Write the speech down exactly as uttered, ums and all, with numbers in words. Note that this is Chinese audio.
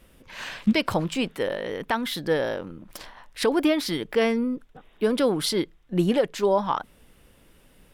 对恐惧的当时的守护天使跟永久武士离了桌哈。